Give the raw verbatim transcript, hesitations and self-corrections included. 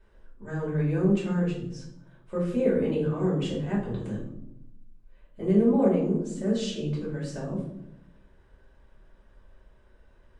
round her young charges, for fear any harm should happen to them. And in the morning says she to herself,